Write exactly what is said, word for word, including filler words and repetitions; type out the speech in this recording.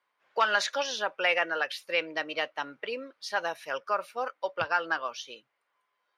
Quan les coses apleguen a l'extrem de mirar tan prim, s'ha de fer el cor fort o plegar el negoci.